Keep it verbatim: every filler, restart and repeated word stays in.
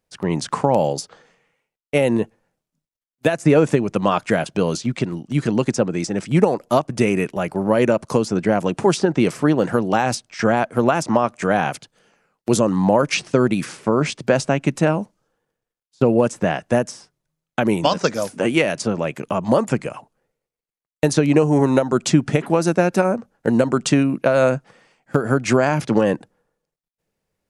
screens crawls. And that's the other thing with the mock drafts, Bill, is you can you can look at some of these, and if you don't update it like right up close to the draft, like poor Cynthia Freeland, her last draft, her last mock draft was on March thirty-first, best I could tell. So what's that? That's, I mean, a month ago. Yeah, it's like a month ago. And so you know who her number two pick was at that time? Her number two, uh, her her draft went